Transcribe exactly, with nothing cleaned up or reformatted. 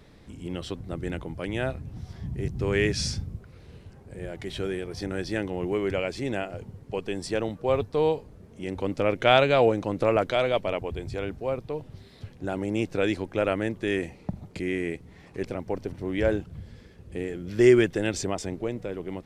Y nosotros también acompañar. Esto es eh, aquello de, recién nos decían, como el huevo y la gallina, potenciar un puerto y encontrar carga o encontrar la carga para potenciar el puerto. La ministra dijo claramente que el transporte fluvial eh, debe tenerse más en cuenta de lo que hemos